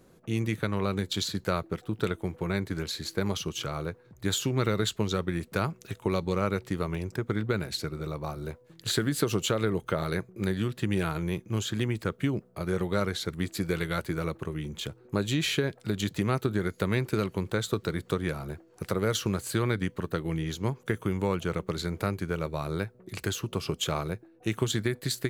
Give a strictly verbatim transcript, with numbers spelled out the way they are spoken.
indicano la necessità per tutte le componenti del sistema sociale di assumere responsabilità e collaborare attivamente per il benessere della valle. Il servizio sociale locale negli ultimi anni non si limita più ad erogare servizi delegati dalla provincia, ma agisce legittimato direttamente dal contesto territoriale, attraverso un'azione di protagonismo che coinvolge rappresentanti della valle, il tessuto sociale e i cosiddetti stakeholder